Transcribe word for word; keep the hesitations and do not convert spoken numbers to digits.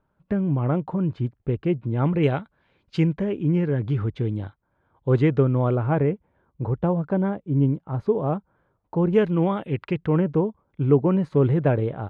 ᱢᱤᱫᱴᱟᱝ ᱢᱟᱲᱟᱝ ᱠᱷᱚᱱ ᱡᱷᱤᱡ ᱯᱮᱠᱮᱡ ᱧᱟᱢ ᱨᱮᱭᱟᱜ ᱪᱤᱱᱛᱟᱹ ᱤᱧᱮ ᱨᱟᱹᱜᱤ ᱦᱚᱪᱚᱧᱟ ᱚᱡᱮᱫᱚ ᱱᱚᱶᱟ ᱞᱟᱦᱟᱨᱮ ᱜᱷᱚᱴᱟᱣ ᱟᱠᱟᱱᱟ ᱾ ᱤᱧᱤᱧ ᱟᱥᱚᱜᱼᱟ ᱠᱩᱨᱤᱭᱟᱨ ᱱᱚᱶᱟ ᱮᱴᱠᱮᱴᱚᱲᱮ ᱫᱚ ᱞᱚᱜᱚᱱᱮ ᱥᱚᱞᱦᱮ ᱫᱟᱲᱮᱭᱟᱜᱼᱟ ᱾